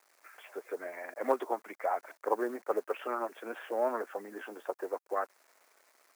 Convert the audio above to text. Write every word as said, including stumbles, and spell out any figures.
la situazione è molto complicata, problemi per le persone non ce ne sono, le famiglie sono state evacuate